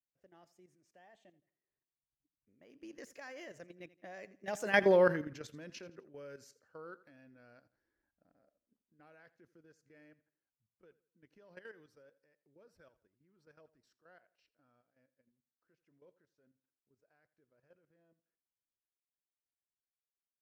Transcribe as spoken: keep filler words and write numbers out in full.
an off-season stash, and maybe this guy is. I mean, uh, Nelson Agholor, who we just mentioned, was hurt and uh, uh, not active for this game. But N'Keal Harry was a was healthy. He was a healthy scratch, uh, and, and Christian Wilkerson was active ahead of him.